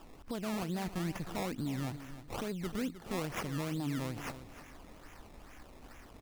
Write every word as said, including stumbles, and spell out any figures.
For they have nothing to frighten you with, save the brute force of their numbers.